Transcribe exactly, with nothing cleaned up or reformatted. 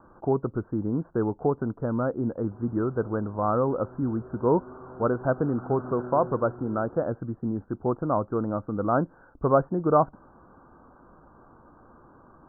court the proceedings. They were caught on camera in a video that went viral a few weeks ago. What has happened in court so far? Prabashini Naika, S A B C News reporter, now joining us on the line. Prabashini, good afternoon.